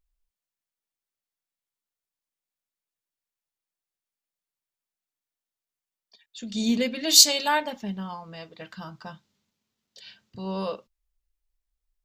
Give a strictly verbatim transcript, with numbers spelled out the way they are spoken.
Şu giyilebilir şeyler de fena olmayabilir kanka. Bu